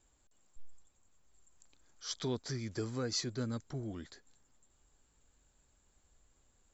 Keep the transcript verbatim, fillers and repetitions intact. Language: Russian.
что ты давай сюда на пульт